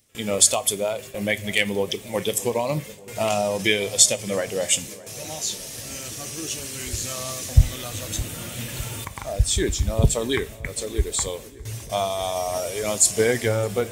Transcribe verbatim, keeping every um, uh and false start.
you know, stop to that and making the game a little di more difficult on them uh, will be a, a step in the right direction. Uh, it's huge, you know. That's our leader. That's our leader. So, uh, you know, it's big, uh, but